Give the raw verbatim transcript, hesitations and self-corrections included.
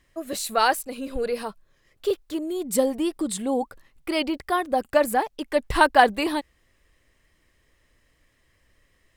ਵਿਸ਼ਵਾਸ ਨਹੀਂ ਹੋ ਰਿਹਾ ਕੀ ਕਿੰਨੀ ਜਲਦੀ ਕੁੱਝ ਲੋਕ ਕ੍ਰੈਡਿਟ ਕਾਰਡ ਦਾ ਕਰਜ਼ਾ ਇਕੱਠਾ ਕਰਦੇ ਹਨ।